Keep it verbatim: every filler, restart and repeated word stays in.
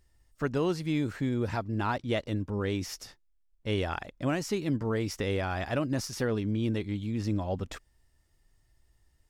For those of you who have not yet embraced A I, and when I say embraced A I, I don't necessarily mean that you're using all the tools.